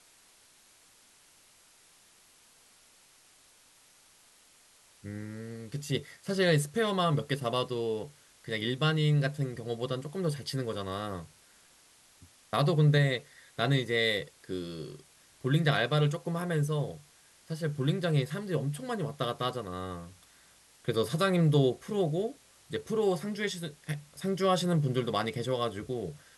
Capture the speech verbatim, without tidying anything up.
음, 그치. 사실 스페어만 몇 개 잡아도 그냥 일반인 같은 경우보단 조금 더 잘 치는 거잖아. 나도 근데 나는 이제 그 볼링장 알바를 조금 하면서 사실 볼링장에 사람들이 엄청 많이 왔다 갔다 하잖아. 그래서 사장님도 프로고 이제 프로 상주하시, 상주하시는 분들도 많이 계셔가지고